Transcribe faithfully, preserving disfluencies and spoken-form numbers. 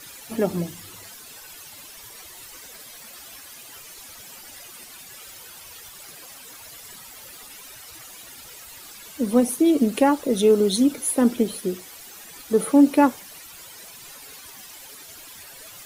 لقمة. Voici une carte géologique simplifiée. Le fond de carte